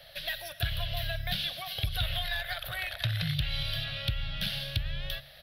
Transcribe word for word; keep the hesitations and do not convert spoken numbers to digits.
Me gusta como le metí, huevo.